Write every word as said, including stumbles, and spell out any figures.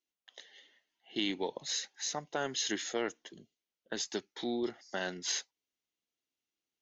He was sometimes referred to as the poor man's